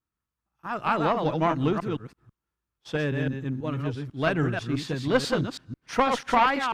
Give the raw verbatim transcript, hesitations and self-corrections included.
I, I love what Martin Luther said in, in one of his letters. He said, listen, trust Christ